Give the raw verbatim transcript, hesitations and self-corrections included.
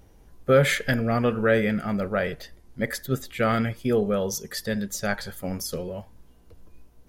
Bush and Ronald Reagan on the right, mixed with John Helliwell's extended saxophone solo.